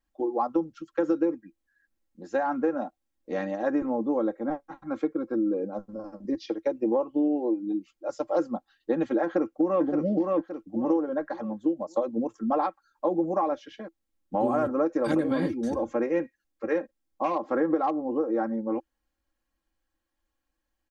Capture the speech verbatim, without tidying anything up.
وعندهم تشوف كذا ديربي مش زي عندنا يعني. ادي الموضوع. لكن احنا فكره انديه الشركات دي برضو للاسف ازمه، لان في الاخر الكوره جمهور، الجمهور هو اللي بينجح المنظومه، سواء جمهور في الملعب او جمهور على الشاشات. ما هو انا دلوقتي لو انا جمهور او فريقين فريقين اه فريقين بيلعبوا يعني